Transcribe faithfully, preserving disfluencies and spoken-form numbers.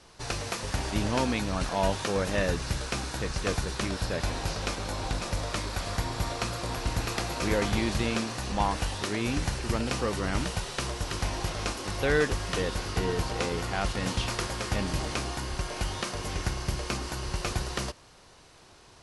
The homing on all four heads takes just a few seconds. We are using Mach three to run the program. The third bit is a half inch end.